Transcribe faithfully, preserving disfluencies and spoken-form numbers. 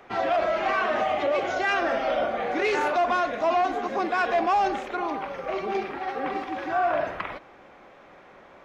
Egiziano! Cristobal Colon scufundate monstru!